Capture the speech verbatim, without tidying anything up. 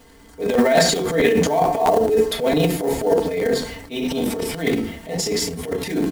With the rest, you'll create a drop bottle with twenty for four players, eighteen for three, and sixteen for two.